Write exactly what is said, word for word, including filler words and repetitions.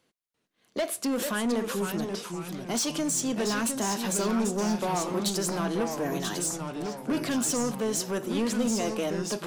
Let's do a Let's final do improvement. improvement. As you can see, the last staff has only one bar, which does not look very nice. We can solve this with using again the